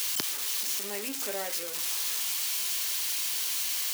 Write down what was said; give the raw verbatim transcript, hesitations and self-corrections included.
Остановить радио.